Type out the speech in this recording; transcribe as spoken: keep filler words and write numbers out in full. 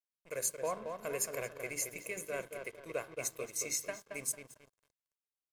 Respon a les característiques de l'arquitectura historicista dins